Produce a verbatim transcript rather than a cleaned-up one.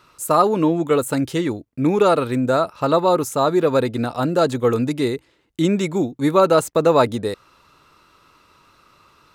ಸಾವು ನೋವುಗಳ ಸಂಖ್ಯೆಯು ನೂರಾರರಿಂದ ಹಲವಾರು ಸಾವಿರವರೆಗಿನ ಅಂದಾಜುಗಳೊಂದಿಗೆ ಇಂದಿಗೂ ವಿವಾದಾಸ್ಪದವಾಗಿದೆ.